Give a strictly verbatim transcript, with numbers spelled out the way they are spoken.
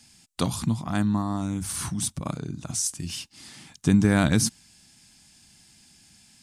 doch noch einmal fußballlastig. Denn der S